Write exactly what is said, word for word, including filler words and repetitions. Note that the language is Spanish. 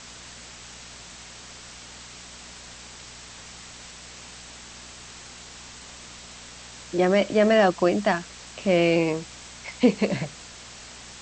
Ya me, ya me he dado cuenta que